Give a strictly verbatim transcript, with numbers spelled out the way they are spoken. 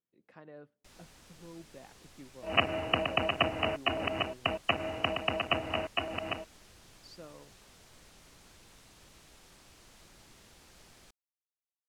kind of a throwback, if you will. So